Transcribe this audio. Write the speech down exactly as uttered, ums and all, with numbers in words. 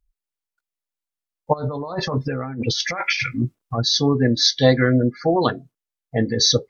By the light of their own destruction, I saw them staggering and falling, and their support